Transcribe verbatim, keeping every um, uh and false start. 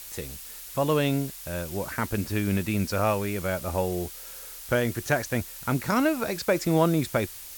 Following uh, what happened to Nadine Zahawi about the whole paying for tax thing, I'm kind of expecting one newspaper